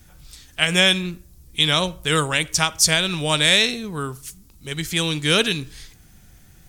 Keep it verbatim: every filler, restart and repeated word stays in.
And then, you know, they were ranked top ten in one A, were maybe feeling good, and